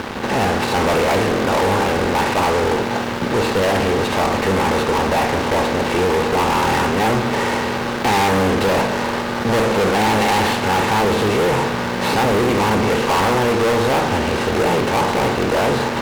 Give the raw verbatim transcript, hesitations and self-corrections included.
and somebody I didn't know, and my father was there, and he was talking to them. I was going back and forth in the field with one eye on them. And uh, but the man asked my father, said, your son really want to be a farmer when he grows up? And he said, yeah, he talks like he does.